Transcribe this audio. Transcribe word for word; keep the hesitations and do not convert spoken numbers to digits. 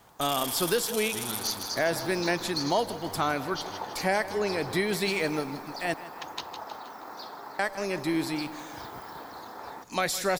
Um, so this week, as been mentioned multiple times, we're tackling a doozy and the and tackling a doozy. My stress